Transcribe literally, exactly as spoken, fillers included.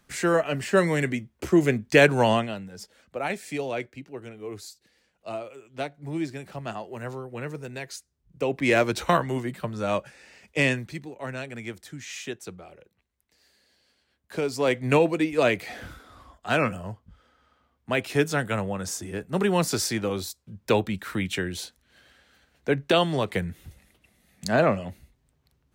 sure I'm sure I'm going to be proven dead wrong on this, but I feel like people are going to go. Uh, that movie is going to come out whenever whenever the next dopey Avatar movie comes out, and people are not going to give two shits about it. Cause like nobody, like I don't know, my kids aren't going to want to see it. Nobody wants to see those dopey creatures. They're dumb looking. I don't know.